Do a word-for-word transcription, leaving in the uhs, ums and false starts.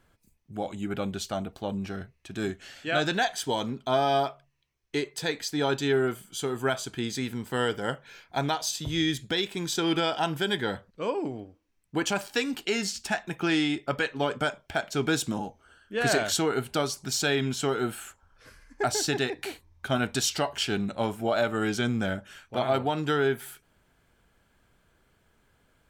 what you would understand a plunger to do. Yeah. Now, the next one, uh, it takes the idea of sort of recipes even further, and that's to use baking soda and vinegar. Oh. Which I think is technically a bit like Pepto-Bismol. Because yeah. it sort of does the same sort of acidic kind of destruction of whatever is in there. Wow. But I wonder if...